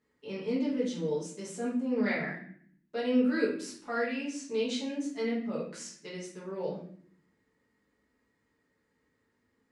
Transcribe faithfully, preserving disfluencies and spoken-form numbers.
In individuals is something rare, but in groups, parties, nations, and epochs, it is the rule.